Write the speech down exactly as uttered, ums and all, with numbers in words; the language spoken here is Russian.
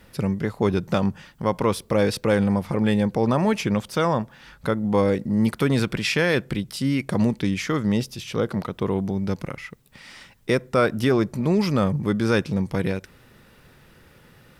приходят, там вопрос с правильным оформлением полномочий, но в целом как бы никто не запрещает прийти кому-то еще вместе с человеком, которого будут допрашивать. Это делать нужно в обязательном порядке.